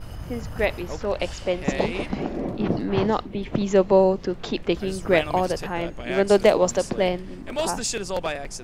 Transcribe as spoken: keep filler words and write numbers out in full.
This Grab is okay. so expensive. It may not be feasible to keep taking Grab all the time, even though that was the plan. And most of the shit is all by accident.